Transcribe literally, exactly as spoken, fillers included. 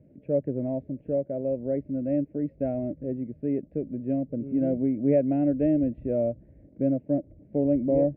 The truck is an awesome truck. I love racing it and freestyling it. As you can see, it took the jump, and mm-hmm. you know, we, we had minor damage, uh, being a front four link bar. Yep.